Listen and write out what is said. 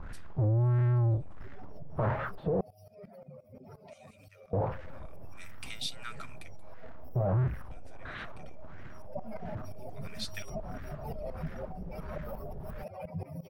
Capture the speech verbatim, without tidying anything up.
検診なんかも結構なんされるけど、わかんない、知ってるかな。